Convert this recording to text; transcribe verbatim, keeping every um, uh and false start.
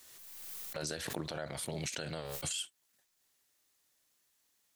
ازاي في كله طالع مخنوق مش طايق نفسه.